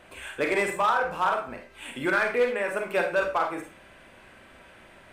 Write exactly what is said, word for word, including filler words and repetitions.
लेकिन इस बार भारत ने यूनाइटेड नेशन के अंदर पाकिस्तान